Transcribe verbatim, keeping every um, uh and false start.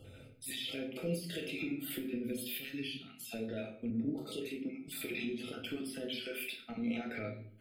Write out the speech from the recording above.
Sie schreibt Kunstkritiken für den Westfälischen Anzeiger und Buchkritiken für die Literaturzeitschrift Am Erker.